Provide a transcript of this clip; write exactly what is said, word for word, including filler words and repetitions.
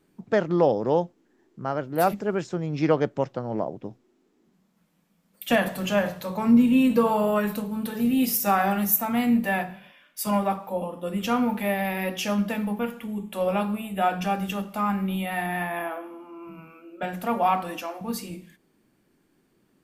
per loro, ma per le altre persone in giro che portano l'auto. Certo, certo, condivido il tuo punto di vista e onestamente sono d'accordo. Diciamo che c'è un tempo per tutto, la guida già a diciotto anni è un bel traguardo, diciamo così.